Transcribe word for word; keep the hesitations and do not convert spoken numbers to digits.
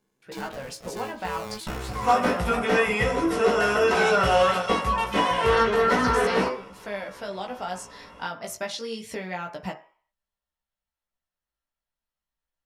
with others. But what about for for a lot of us, um, especially throughout the pet